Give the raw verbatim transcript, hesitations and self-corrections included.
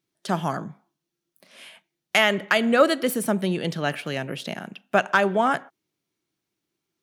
to harm. And I know that this is something you intellectually understand, but I want